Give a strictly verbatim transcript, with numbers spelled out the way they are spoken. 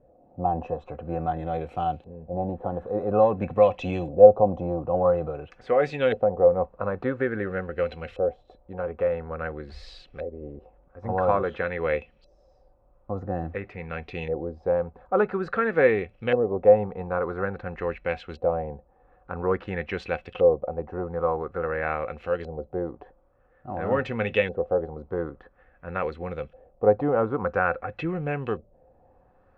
Manchester, to be a Man United fan. Mm. In any kind of, it, it'll all be brought to you. They'll come to you. Don't worry about it. So I was a United fan growing up, and I do vividly remember going to my first United game when I was maybe, I was in oh, college was anyway. What was the game? eighteen, nineteen. It was, um, I like, it was kind of a memorable game in that it was around the time George Best was dying, and Roy Keane had just left the club, and they drew nil all with Villarreal, and Ferguson was booed. Oh, there right. weren't too many games where Ferguson was booed, and that was one of them. But I do, I was with my dad. I do remember